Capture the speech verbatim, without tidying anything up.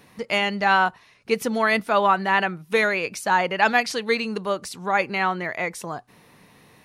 and uh, get some more info on that. I'm very excited. I'm actually reading the books right now, and they're excellent.